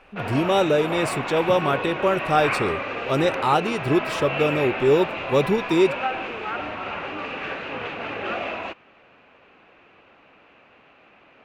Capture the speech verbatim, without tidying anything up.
ધીમા લયને સૂચવવા માટે પણ થાય છે અને આદિ ધ્રુત શબ્દનો ઉપયોગ વધુ તેજ